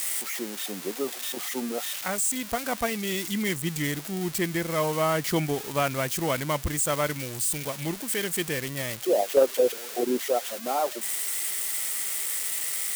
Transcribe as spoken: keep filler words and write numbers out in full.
asi panga paine imwe vhidhiyo iri kutendererawo vachombo vanhu vachirohwa nemapurisa vari muusungwa. Muri kuferefeta here nyaya?